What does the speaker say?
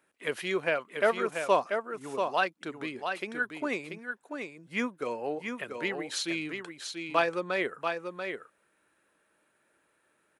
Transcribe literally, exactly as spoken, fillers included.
If you have if ever you have thought ever you thought would like to be a like king, or queen, king or queen, you go you and, go be received and be received by the mayor. By the mayor.